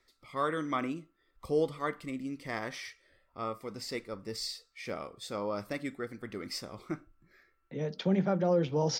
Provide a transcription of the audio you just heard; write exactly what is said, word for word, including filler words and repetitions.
hard-earned money, cold, hard Canadian cash uh, for the sake of this show. So uh, thank you, Griffin, for doing so. Yeah, twenty-five dollars well